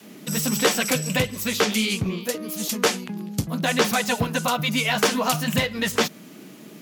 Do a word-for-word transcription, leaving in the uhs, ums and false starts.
Bis zum Schluss, da könnten Welten zwischenliegen. Welten zwischenliegen. Und deine zweite Runde war wie die erste, du hast denselben Mist.